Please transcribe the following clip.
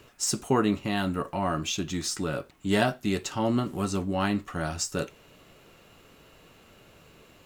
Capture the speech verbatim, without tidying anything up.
supporting hand or arm should you slip. Yet the atonement was a winepress that